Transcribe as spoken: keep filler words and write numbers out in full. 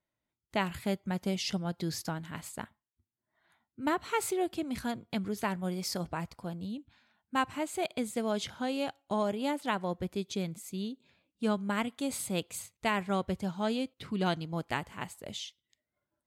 در خدمت شما دوستان هستم. مبحثی رو که میخوایم امروز در موردش صحبت کنیم مبحث ازدواج‌های عاری از روابط جنسی یا مرگ سکس در رابطه‌های طولانی مدت هستش.